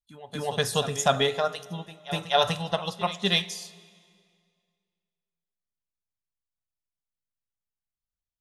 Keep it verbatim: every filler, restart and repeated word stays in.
que uma pessoa, uma pessoa tem que saber é que ela tem que, tem, ela tem que lutar pelos próprios direitos.